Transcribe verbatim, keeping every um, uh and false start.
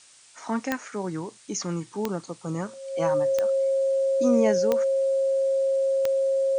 Franca Florio et son époux, l'entrepreneur et armateur Ignazio Florio.